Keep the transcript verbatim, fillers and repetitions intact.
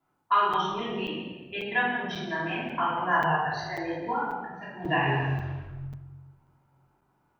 El dos mil vint entra en funcionament el Pla de la Tercera Llengua en Secundària.